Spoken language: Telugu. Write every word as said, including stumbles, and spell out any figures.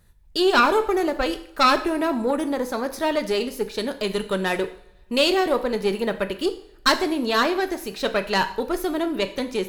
ఈ ఆరోపణలపై కార్డోనా మూడున్నర సంవత్సరాల జైలు శిక్షను ఎదుర్కొన్నాడు. నేరారోపణ జరిగినప్పటికీ అతని న్యాయవాద శిక్ష పట్ల ఉపశమనం వ్యక్తం చేశారు.